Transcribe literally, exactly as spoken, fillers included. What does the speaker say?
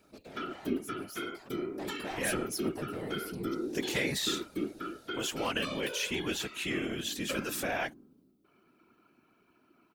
And the case was one in which he was accused, these are the facts,